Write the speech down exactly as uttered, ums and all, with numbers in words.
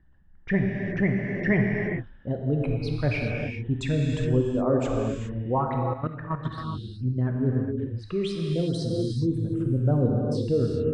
Trim, trim, trim. At Lincoln's pressure, he turned toward the archway, walking unconsciously in that rhythm, scarcely noticing his movement from the melody it stirred.